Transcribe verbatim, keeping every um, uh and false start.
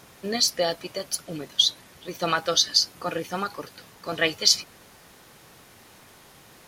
Neste hábitats húmedos, rizomatosas, con rizoma corto, con raíces finas.